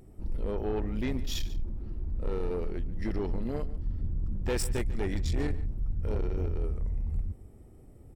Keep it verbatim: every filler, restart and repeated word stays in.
o linç e, güruhunu destekleyici, e,